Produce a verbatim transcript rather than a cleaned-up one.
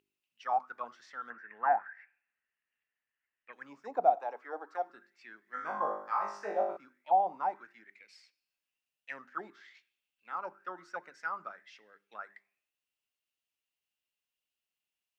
jogged a bunch of sermons and left. But when you think about that, if you're ever tempted to, remember, I stayed up with you all night with Eutychus and preached, not a thirty-second soundbite short, like